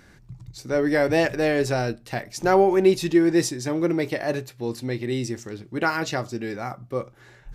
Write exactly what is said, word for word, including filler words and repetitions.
So there we go, there, there's our text. Now what we need to do with this is I'm going to make it editable to make it easier for us. We don't actually have to do that, but